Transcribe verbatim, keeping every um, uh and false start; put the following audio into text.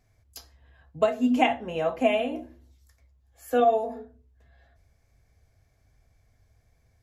but he kept me, okay? So